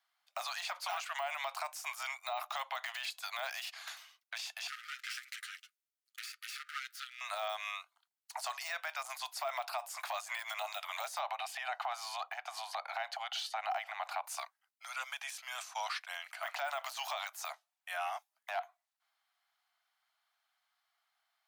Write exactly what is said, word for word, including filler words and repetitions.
Also ich habe zum Beispiel, meine Matratzen sind nach Körpergewicht, ne, ich, ich, ich, ich, ich habe halt so ein, ähm, so ein Ehebett, da sind so zwei Matratzen quasi nebeneinander drin, weißt du, aber dass jeder quasi so, hätte so rein theoretisch seine eigene Matratze. Nur damit ich es mir vorstellen kann. Ein kleiner Besucherritze. Ja. Ja.